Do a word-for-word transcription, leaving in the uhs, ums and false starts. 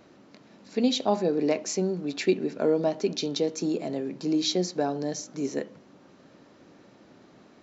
finish off your relaxing retreat with aromatic ginger tea and A delicious wellness dessert